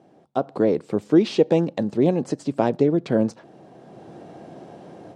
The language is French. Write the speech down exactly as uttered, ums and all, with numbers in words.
Upgrade for free shipping and three sixty-five day returns.